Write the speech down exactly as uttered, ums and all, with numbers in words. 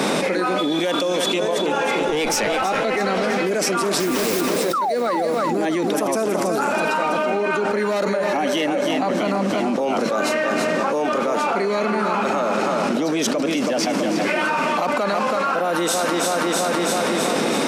Urea तो उसके एक से। आपका क्या नाम है? मेरा शमशेर सिंह। भाई अच्छा और जो परिवार में हाँ ये ये आपका नाम क्या? ओम प्रकाश। ओम प्रकाश परिवार में हाँ हाँ जो भी इसका भतीजा। आपका नाम? राजेश। राजेश राजेश राजेश